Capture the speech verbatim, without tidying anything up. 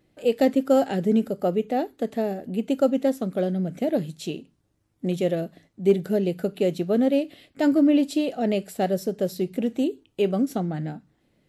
एकाधिक आधुनिक कविता तथा गीति कविता संकलन मध्य रहिछि। निजर दीर्घ लेखकीय जीवन रे तांको मिलिछि अनेक सारस्वत स्वीकृति एवं सम्मान।